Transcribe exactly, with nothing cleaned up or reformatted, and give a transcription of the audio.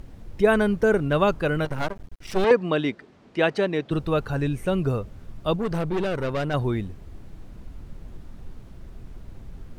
त्यानंतर नवा कर्णधार शोएब मलिक त्याच्या नेतृत्वाखालील संघ अबुधाबीला रवाना होईल.